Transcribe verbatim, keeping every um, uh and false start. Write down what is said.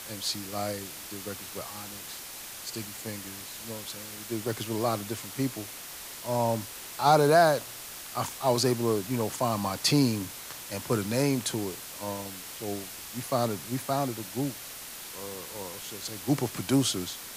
M C Lyte, we did records with Onyx, Sticky Fingers, you know what I'm saying? We did records with a lot of different people. Um, out of that, I, I was able to, you know, find my team and put a name to it. Um, so we founded, we founded a group, uh, or I should say, group of producers